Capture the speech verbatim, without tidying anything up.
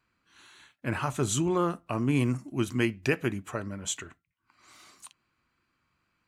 and Hafizullah Amin was made deputy prime minister.